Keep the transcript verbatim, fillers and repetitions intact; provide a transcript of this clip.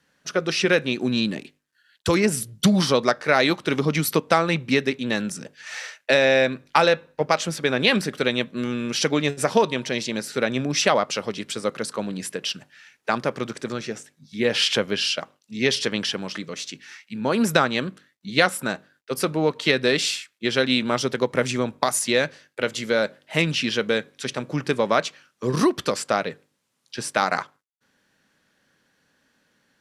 na przykład do średniej unijnej. To jest dużo dla kraju, który wychodził z totalnej biedy i nędzy. Ale popatrzmy sobie na Niemcy, które nie, szczególnie zachodnią część Niemiec, która nie musiała przechodzić przez okres komunistyczny. Tam ta produktywność jest jeszcze wyższa, jeszcze większe możliwości. I moim zdaniem, jasne, to co było kiedyś, jeżeli masz do tego prawdziwą pasję, prawdziwe chęci, żeby coś tam kultywować, rób to, stary czy stara.